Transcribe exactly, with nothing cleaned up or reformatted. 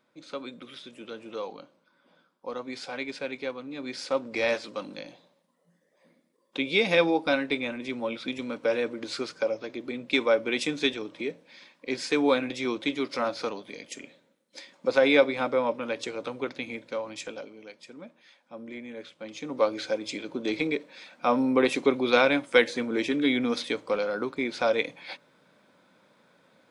ये सब एक दूसरे से जुदा जुदा हो गए और अब ये सारे के सारे क्या बन गए, अभी सब गैस बन गए। तो ये है वो काइनेटिक एनर्जी मॉलिक्यूल जो मैं पहले अभी डिस्कस कर रहा था कि इनकी वाइब्रेशन से जो होती है इससे वो एनर्जी होती है जो ट्रांसफर होती है एक्चुअली। बस आइए अब यहाँ पे हम अपना लेक्चर खत्म करते हैं। हीट का और इंशाल्लाह अगले लेक्चर में हम लीनियर एक्सपेंशन और बाकी सारी चीज़ों को देखेंगे। हम बड़े शुक्रगुजार हैं फेट सिमुलेशन के यूनिवर्सिटी ऑफ कोलोराडो के सारे